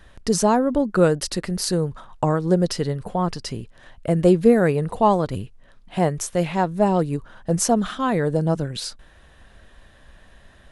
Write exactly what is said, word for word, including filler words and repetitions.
Desirable goods to consume are limited in quantity, and they vary in quality. Hence, they have value and some higher than others.